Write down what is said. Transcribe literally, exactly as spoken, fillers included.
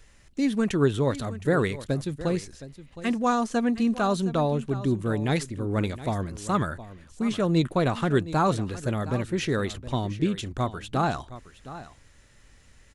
These winter resorts are very expensive places, and while seventeen thousand dollars would do very nicely for running a farm in summer, we shall need quite one hundred thousand dollars to send our beneficiaries to Palm Beach in proper style.